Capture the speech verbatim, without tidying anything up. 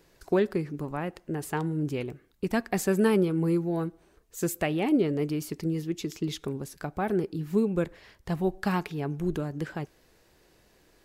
сколько их бывает на самом деле. Итак, осознание моего состояния, надеюсь, это не звучит слишком высокопарно, и выбор того, как я буду отдыхать,